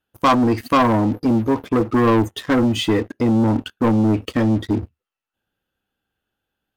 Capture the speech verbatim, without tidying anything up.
family farm in Butler Grove Township in Montgomery County.